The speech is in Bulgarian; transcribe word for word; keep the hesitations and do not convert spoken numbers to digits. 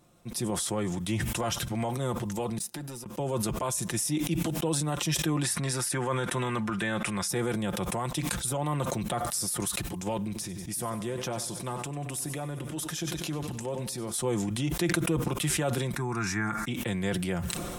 в свои води. Това ще помогне на подводниците да запълват запасите си и по този начин ще улесни засилването на наблюдението на Северният Атлантик, зона на контакт с руски подводници. Исландия е част от НАТО, но досега не допускаше такива подводници в свои води, тъй като е против ядрените оръжия и енергия.